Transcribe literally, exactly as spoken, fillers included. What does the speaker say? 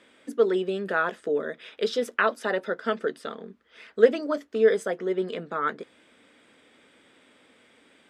believing God for is just outside of her comfort zone. Living with fear is like living in bondage.